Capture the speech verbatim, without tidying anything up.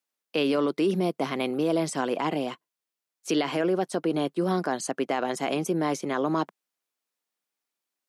Ei ollut ihme, että hänen mielensä oli äreä, sillä he olivat sopineet Juhan kanssa pitävänsä ensimmäisinä loma